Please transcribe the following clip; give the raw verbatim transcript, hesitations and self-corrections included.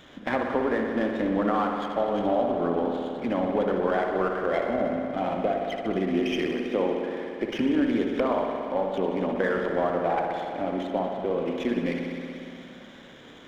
have a COVID incident and we're not following all the rules, you know, whether we're at work or at home, uh, that's really the issue. And so the community itself also, you know, bears a lot of that uh, responsibility too to make